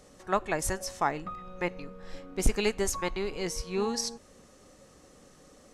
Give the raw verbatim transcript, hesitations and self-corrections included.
Block license file menu. Basically this menu is used